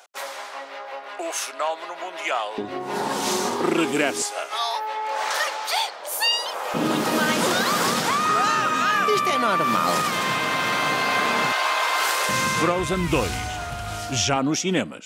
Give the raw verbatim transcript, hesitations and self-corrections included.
O fenómeno mundial regressa. Sim! Muito mais. Isto é normal. Frozen dois, já nos cinemas.